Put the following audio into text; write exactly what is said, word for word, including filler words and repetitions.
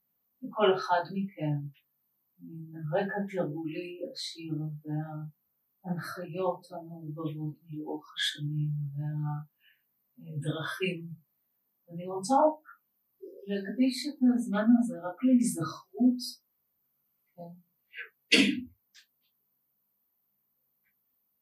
כל אחד מכם, רקע תרגולי עשיר וההנחיות המעובבות מלאורך השנים והדרכים. אני רוצה רק להקדיש את הזמן הזה רק להיזכרות, כן?